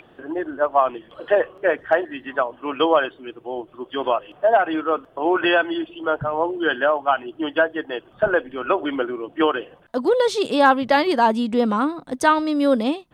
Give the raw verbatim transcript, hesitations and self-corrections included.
ဒီနေ့လက်ကနေအထက်ကခိုင်းစီကြောင့်သူတို့လောက်ရတယ်ဆိုတဲ့သဘောကိုသူတို့ပြောသွားတယ်အဲ့ဒါတွေတော့ဘိုးလေယာမီစီမံခန့်ခွဲမှုရဲ့လက်အောက်ကနေညွှန်ကြားချက်နဲ့ဆက်လက်ပြီးတော့လုပ်ပေးမယ်လို့တော့ပြောတယ်အခုလက်ရှိ A R တိုင်းဒေသကြီးအတွင်းမှာအကြောင်းမျိုးမျိုးနဲ့